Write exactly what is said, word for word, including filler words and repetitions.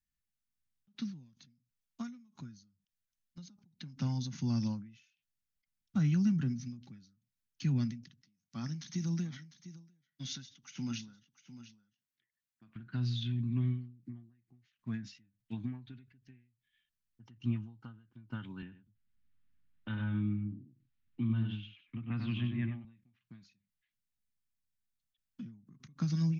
Tudo ótimo. Olha uma coisa. Nós há pouco tempo estávamos a falar de hobbies. Pá, e eu lembrei-me de uma coisa. Que eu ando entretido. Pá, ando entretido a ler. entretido a ler. Não sei se tu costumas ler. Costumas ler. Pá, por acaso não, não leio com frequência. Houve uma altura que até, até tinha voltado a tentar ler. Ahm, mas por acaso hoje em dia não leio com frequência. Eu, eu por acaso não li